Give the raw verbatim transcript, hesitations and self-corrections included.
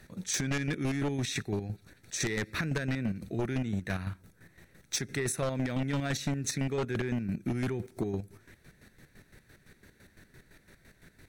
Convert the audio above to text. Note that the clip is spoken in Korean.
주는 의로우시고 주의 판단은 옳으니이다. 주께서 명령하신 증거들은 의롭고